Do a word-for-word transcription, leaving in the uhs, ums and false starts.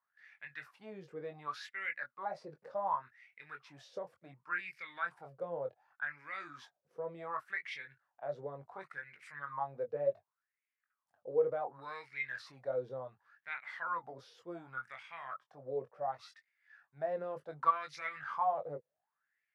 and diffused within your spirit a blessed calm in which you softly breathed the life of God and rose from your affliction as one quickened from among the dead. Or what about worldliness, he goes on, that horrible swoon of the heart toward Christ. Men after God's own heart have